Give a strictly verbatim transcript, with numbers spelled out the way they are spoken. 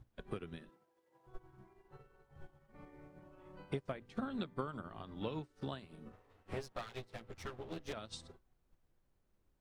I put them in. If I turn the burner on low flame, his body temperature will adjust